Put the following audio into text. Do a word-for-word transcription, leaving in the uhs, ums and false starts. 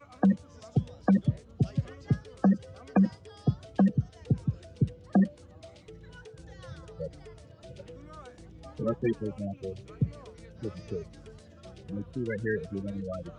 So let's say, for example, this is good. And the two right here is the only line.